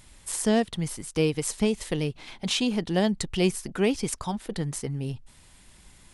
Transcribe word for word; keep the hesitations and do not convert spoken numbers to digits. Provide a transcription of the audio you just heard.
served Missus Davis faithfully, and she had learned to place the greatest confidence in me.